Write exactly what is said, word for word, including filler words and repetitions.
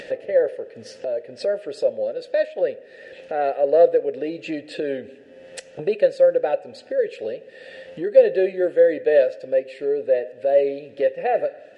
The care for uh, concern for someone, especially uh, a love that would lead you to be concerned about them spiritually, you're going to do your very best to make sure that they get to heaven.